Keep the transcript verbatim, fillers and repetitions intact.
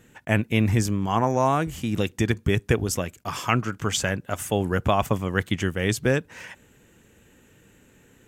And in his monologue, he like did a bit that was like a hundred percent a full ripoff of a Ricky Gervais bit.